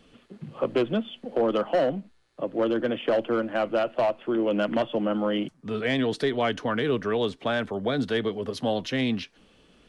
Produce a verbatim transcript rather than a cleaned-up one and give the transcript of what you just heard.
a business or their home of where they're going to shelter and have that thought through and that muscle memory. The annual statewide tornado drill is planned for Wednesday, but with a small change.